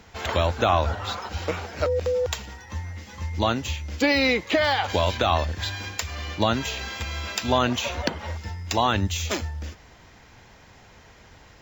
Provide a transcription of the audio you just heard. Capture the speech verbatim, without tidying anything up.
twelve dollars. Lunch, decaf, twelve dollars. Lunch, lunch, lunch.